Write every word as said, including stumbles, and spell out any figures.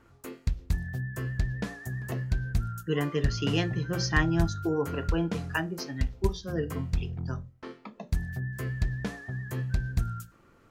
Durante los siguientes dos años hubo frecuentes cambios en el curso del conflicto.